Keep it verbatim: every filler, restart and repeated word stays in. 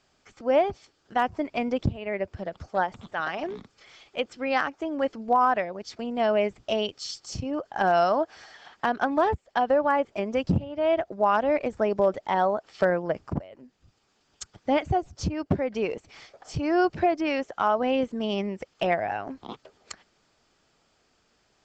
with, that's an indicator to put a plus sign. It's reacting with water, which we know is H two O. Um, unless otherwise indicated, water is labeled L for liquid. Then it says to produce. To produce always means arrow.